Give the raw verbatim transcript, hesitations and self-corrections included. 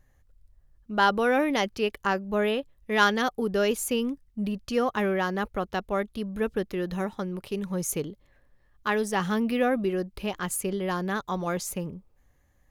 বাবৰৰ নাতিয়েক আকবৰে ৰাণা উদয় সিং দ্বিতীয় আৰু ৰাণা প্ৰতাপৰ তীব্ৰ প্ৰতিৰোধৰ সন্মুখীন হৈছিল, আৰু জাহাংগীৰৰ বিৰুদ্ধে আছিল ৰাণা অমৰ সিং।